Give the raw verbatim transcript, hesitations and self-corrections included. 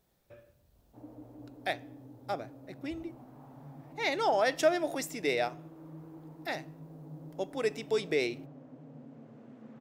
Eh, vabbè, e quindi? Eh, no, eh, c'avevo quest'idea. Eh, oppure tipo eBay.